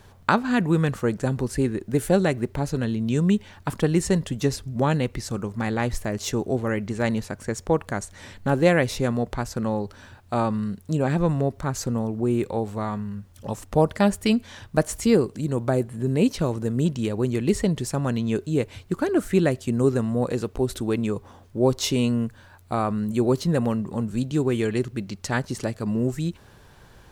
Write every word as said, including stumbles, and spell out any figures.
I've had women, for example, say that they felt like they personally knew me after listening to just one episode of my lifestyle show over at Design Your Success podcast. Now, there I share more personal, um, you know, I have a more personal way of um, of podcasting, but still, you know, by the nature of the media, when you're listening to someone in your ear, you kind of feel like you know them more as opposed to when you're watching, um, you're watching them on, on video where you're a little bit detached. It's like a movie.